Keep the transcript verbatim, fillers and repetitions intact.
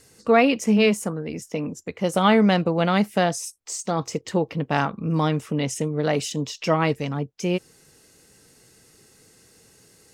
It's great to hear some of these things, because I remember when I first started talking about mindfulness in relation to driving, I did